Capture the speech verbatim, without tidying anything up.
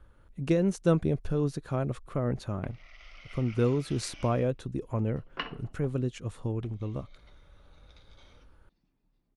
Against them be imposed a kind of quarantine upon those who aspire to the honor and privilege of holding the luck.